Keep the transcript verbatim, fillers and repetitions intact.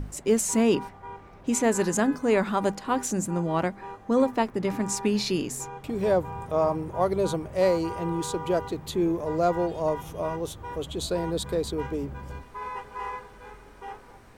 is safe. He says it is unclear how the toxins in the water will affect the different species. If you have um, organism A and you subject it to a level of, uh, let's, let's just say in this case it would be